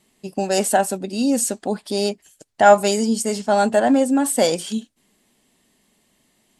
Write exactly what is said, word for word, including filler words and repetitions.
e conversar sobre isso, porque talvez a gente esteja falando até da mesma série.